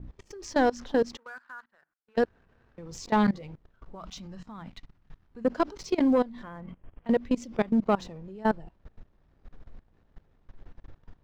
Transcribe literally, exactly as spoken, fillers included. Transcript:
themselves close to where Hatter, the other warrior, was standing, watching the fight, with a cup of tea in one hand and a piece of bread and butter in the other.